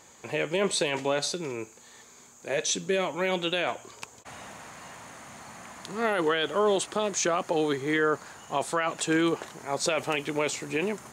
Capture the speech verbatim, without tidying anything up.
and have them sandblasted, and that should be out rounded out. Alright, we're at Earl's Pump Shop over here off Route two outside of Huntington, West Virginia.